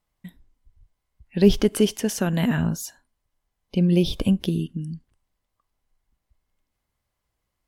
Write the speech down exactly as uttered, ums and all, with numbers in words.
richtet sich zur Sonne aus, dem Licht entgegen.